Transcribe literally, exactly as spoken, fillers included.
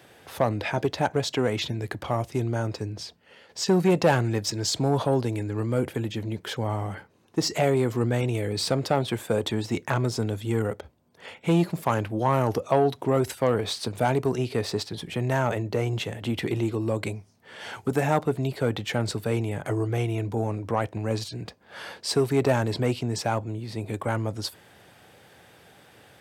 fund habitat restoration in the Carpathian Mountains. Sylvia Dan lives in a small holding in the remote village of Nucsoara. This area of Romania is sometimes referred to as the Amazon of Europe. Here you can find wild, old-growth forests and valuable ecosystems which are now in danger due to illegal logging. With the help of Nico de Transylvania, a Romanian-born Brighton resident, Sylvia Dan is making this album using her grandmother's